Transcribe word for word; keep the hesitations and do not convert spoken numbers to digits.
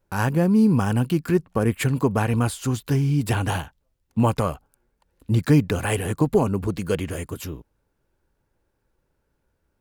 आगामी मानकीकृत परीक्षणको बारेमा सोच्दै जाँदा म त निकै डराइरहेको पो अनुभूति गरिरहेको छु।